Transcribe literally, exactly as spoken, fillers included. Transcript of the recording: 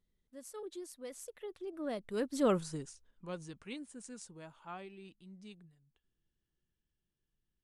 The soldiers were secretly glad to observe this, but the princesses were highly indignant.